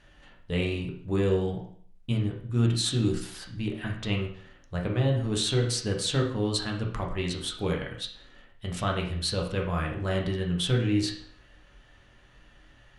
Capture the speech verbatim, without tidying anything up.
They will, in good sooth, be acting like a man who asserts that circles have the properties of squares, and finding himself thereby landed in absurdities,